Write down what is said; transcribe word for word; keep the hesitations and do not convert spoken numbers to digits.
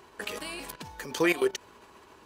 complete with